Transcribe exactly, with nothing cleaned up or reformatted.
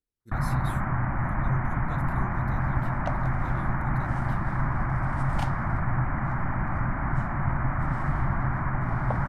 de la science. On ne parle plus d'archéobotanique, mais de paléobotanique.